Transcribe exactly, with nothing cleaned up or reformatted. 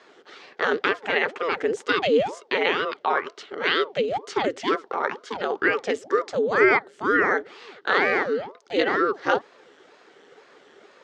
Um, after aftermarket studies around art, right, the utility of art, you know, art is good to work for, um, you know, help